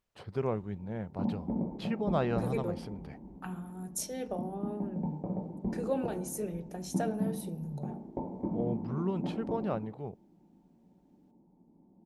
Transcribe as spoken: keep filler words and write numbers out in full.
제대로 알고 있네. 맞아. 칠 번 아이언 그게 하나만 너, 있으면 돼. 아, 칠 번. 그것만 있으면 일단 시작은 할 수 있는 거야? 어, 물론 칠 번이 아니고